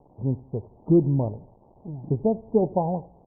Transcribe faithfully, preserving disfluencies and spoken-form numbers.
and it's just good money. Yeah. Does that still follow?